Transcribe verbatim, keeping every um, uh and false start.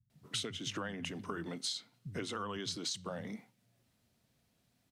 such as drainage improvements, as early as this spring.